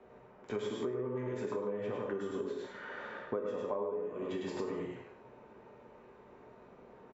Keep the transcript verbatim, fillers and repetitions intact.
The superhero name is a combination of those words. What is your power and origin story?